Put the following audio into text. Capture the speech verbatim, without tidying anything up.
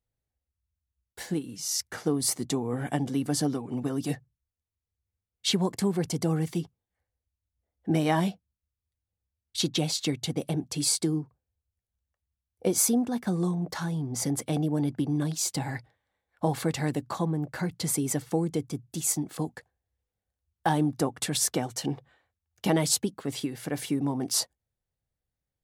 Please close the door and leave us alone, will you? She walked over to Dorothy. May I? She gestured to the empty stool. It seemed like a long time since anyone had been nice to her, offered her the common courtesies afforded to decent folk. I'm Doctor Skelton. Can I speak with you for a few moments?